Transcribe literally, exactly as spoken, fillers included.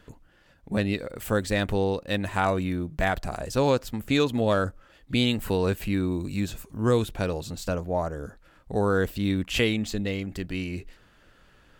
when you, for example, in how you baptize. Oh, it feels more meaningful if you use rose petals instead of water, or if you change the name to be